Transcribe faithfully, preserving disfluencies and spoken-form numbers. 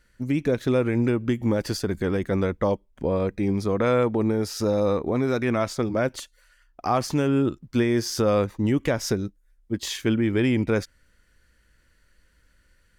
Week ஆக்சுவலாக ரெண்டு big matches இருக்குது. லைக் அந்த top டீம்ஸோட one is one is again Arsenal match. Arsenal place new கேசல், which will be very interesting.